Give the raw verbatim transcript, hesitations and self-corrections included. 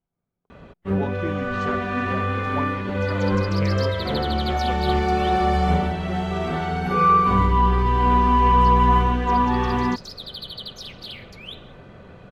Well, can you just have to do that with one unit travel? You can't look at it. You can't look at